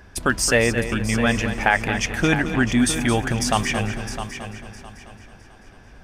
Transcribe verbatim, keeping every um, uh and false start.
Experts say that the new engine package could reduce fuel consumption.